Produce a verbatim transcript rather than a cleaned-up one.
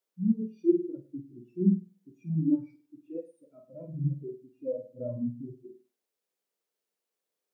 Ну, шесть простых причин, почему наше участие оправданно и отвечает здравому смыслу.